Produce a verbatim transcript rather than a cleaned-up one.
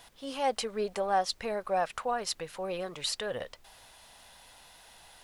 He had to read the last paragraph twice before he understood it.